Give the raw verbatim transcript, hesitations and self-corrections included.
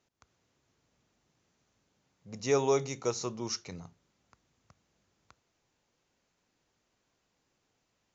где логика садушкина